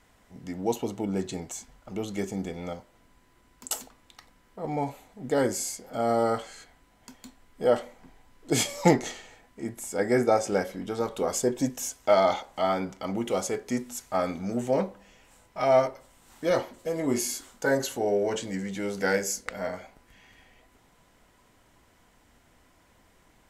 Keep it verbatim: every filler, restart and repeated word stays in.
the worst possible legends. I'm just getting them now. Um, guys, uh, yeah, it's, I guess that's life. You just have to accept it, uh, and I'm going to accept it and move on. Uh, yeah, anyways, thanks for watching the videos, guys. Uh,